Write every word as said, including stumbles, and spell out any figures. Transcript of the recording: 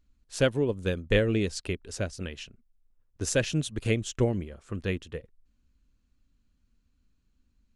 Several of them barely escaped assassination. The sessions became stormier from day to day.